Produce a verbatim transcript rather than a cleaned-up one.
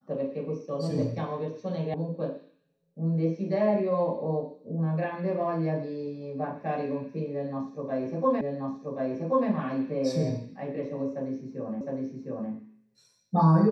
Perché questo noi Sì. cerchiamo persone che comunque un desiderio o una grande voglia di varcare i confini del nostro paese. Come, del nostro paese. Come mai te Sì. hai preso questa decisione? Questa decisione? Ma io